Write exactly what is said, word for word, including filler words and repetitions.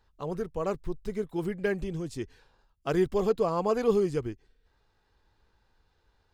আমাদের পাড়ার প্রত্যেকের কোভিড নাইন্টিন হয়েছে আর এরপর হয়তো আমাদেরও হয়ে যাবে।